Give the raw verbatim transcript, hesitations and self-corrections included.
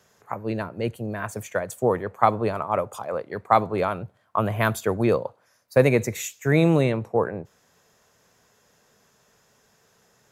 probably not making massive strides forward. You're probably on autopilot. You're probably on, on the hamster wheel. So I think it's extremely important